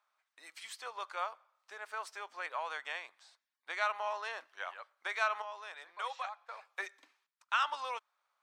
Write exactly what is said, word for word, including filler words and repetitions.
If you still look up, the N F L still played all their games. They got them all in. Yeah. Yep. They got them all in. And nobody. Shocked, though? It, I'm a little